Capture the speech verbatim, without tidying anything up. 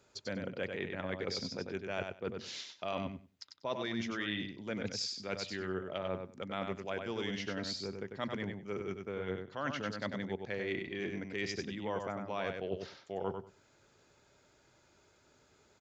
it's been a decade now, I guess, since I did that. But um, bodily injury limits, that's your uh, amount of liability insurance that the company, the, the car insurance company will pay in the case that you are found liable for